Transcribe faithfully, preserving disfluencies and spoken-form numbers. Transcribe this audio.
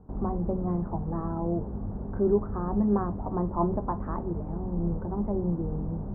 มันเป็นงานของเราคือลูกค้ามันมามันพร้อมจะปะทะอยู่แล้วไงมึงก็ต้องใจเย็นๆ